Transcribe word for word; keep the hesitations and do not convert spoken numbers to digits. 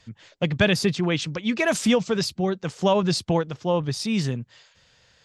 like a better situation, but you get a feel for the sport, the flow of the sport, the flow of a season.